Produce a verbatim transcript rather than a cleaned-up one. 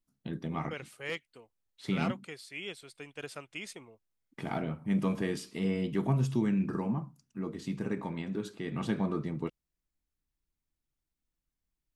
el tema. Perfecto. Sí, ¿no? Claro que sí, eso está interesantísimo. Claro. Entonces, eh, yo cuando estuve en Roma, lo que sí te recomiendo es que no sé cuánto tiempo